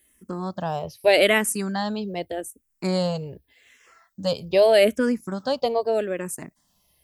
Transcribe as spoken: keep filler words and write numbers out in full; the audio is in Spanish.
todo otra vez. Fue, era así una de mis metas en, de, yo de esto disfruto y tengo que volver a hacer.